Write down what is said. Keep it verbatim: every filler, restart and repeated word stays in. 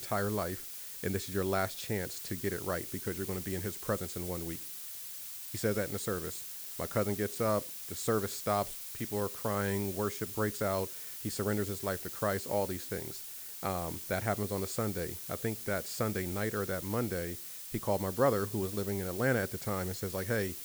entire life, and this is your last chance to get it right because you're going to be in his presence in one week. He says that in the service. My cousin gets up, the service stops, people are crying, worship breaks out, he surrenders his life to Christ, all these things. Um, that happens on a Sunday. I think that Sunday night or that Monday, he called my brother, who was living in Atlanta at the time, and says like, hey,